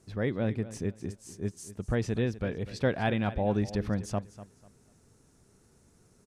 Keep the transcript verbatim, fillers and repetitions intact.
right? Like it's it's it's it's the price it is. But if you start adding up all these different sub